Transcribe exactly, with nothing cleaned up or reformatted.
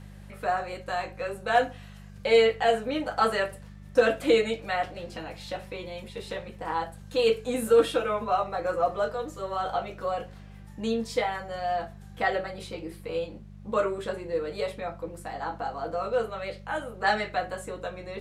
felvétel közben. Ez mind azért történik, mert nincsenek se fényeim, se semmi, tehát két izzósorom van meg az ablakom, szóval amikor nincsen kellő mennyiségű fény, borús az idő vagy ilyesmi, akkor muszáj lámpával dolgoznom, és ez nem éppen tesz jót a minőségnek.